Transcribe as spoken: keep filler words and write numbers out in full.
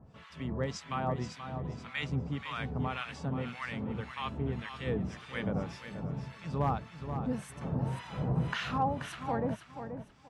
to be raced by all these amazing people that come out on a Sunday morning with their coffee and their kids wave at us. It's a lot. It's a lot. Just how supportive, supportive.